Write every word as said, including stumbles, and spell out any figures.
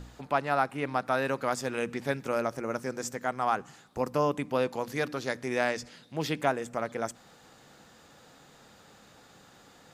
Acompañar aquí en Matadero, que va a ser el epicentro de la celebración de este carnaval, por todo tipo de conciertos y actividades musicales para que las